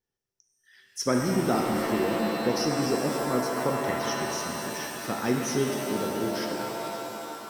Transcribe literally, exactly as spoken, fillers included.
Zwar liegen Daten vor, doch sind diese oftmals kontextspezifisch, vereinzelt oder bruchständig.